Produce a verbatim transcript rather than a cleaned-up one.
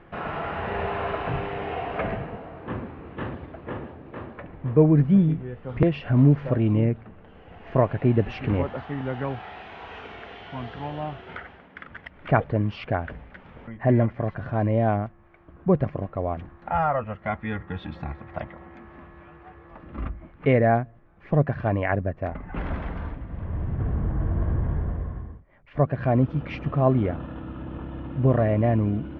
بەوردی پێش هەموو فڕینێک فڕۆکەکەی دەپشکنێت. کاپتن شکار هەر لەم فڕۆکەخانەیە بۆتە فڕۆکەوان. ئێرە فڕۆکەخانەی عەربەتە. فڕۆکەخانەیەکی کشت و کاڵیە بۆ ڕایەنان و